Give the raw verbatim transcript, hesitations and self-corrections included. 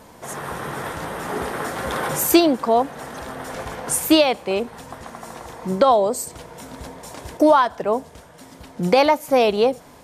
cinco, siete, dos, cuatro de la serie